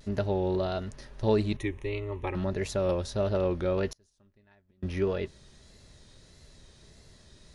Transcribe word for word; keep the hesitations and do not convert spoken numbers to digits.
the whole um, the whole YouTube thing about a month or so so, so ago. It's just something I've enjoyed.